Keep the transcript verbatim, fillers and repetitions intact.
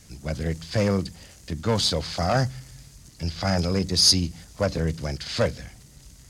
and whether it failed to go so far, and finally to see whether it went further.